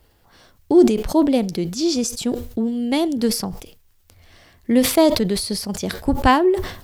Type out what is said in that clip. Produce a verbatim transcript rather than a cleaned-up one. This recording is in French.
ou des problèmes de digestion ou même de santé. Le fait de se sentir coupable